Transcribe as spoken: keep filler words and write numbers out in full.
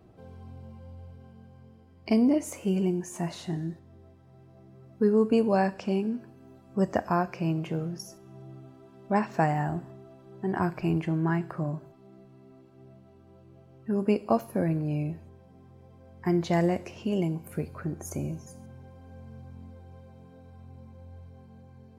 In this healing session, we will be working with the Archangels Raphael and Archangel Michael, who will be offering you angelic healing frequencies.